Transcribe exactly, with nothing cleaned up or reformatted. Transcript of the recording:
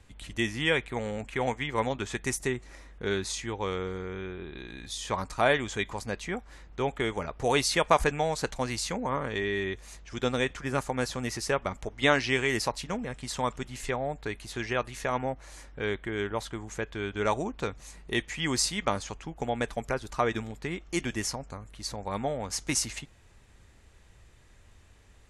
qui désirent et qui ont, qui ont envie vraiment de se tester euh, sur, euh, sur un trail ou sur les courses nature. Donc euh, voilà, pour réussir parfaitement cette transition, hein, et je vous donnerai toutes les informations nécessaires ben, pour bien gérer les sorties longues, hein, qui sont un peu différentes et qui se gèrent différemment euh, que lorsque vous faites euh, de la route. Et puis aussi, ben, surtout, comment mettre en place le travail de montée et de descente, hein, qui sont vraiment spécifiques